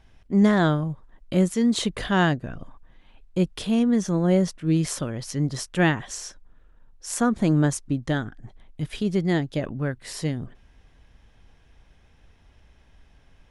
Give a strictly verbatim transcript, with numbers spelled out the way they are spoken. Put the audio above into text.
Now, as in Chicago, it came as a last resource in distress. Something must be done if he did not get work soon.